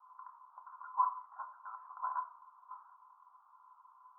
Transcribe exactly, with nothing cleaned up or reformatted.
We're going to test with the mission planner.